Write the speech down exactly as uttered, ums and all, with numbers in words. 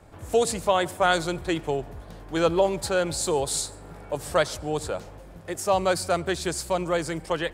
forty-five thousand people with a long-term source of fresh water. It's our most ambitious fundraising project